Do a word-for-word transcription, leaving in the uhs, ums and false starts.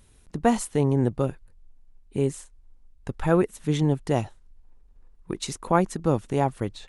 The best thing in the book is the poet's vision of death, which is quite above the average.